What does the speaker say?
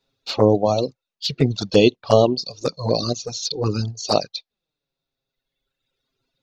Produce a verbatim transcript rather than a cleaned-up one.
for a while, keeping the date palms of the oasis within sight.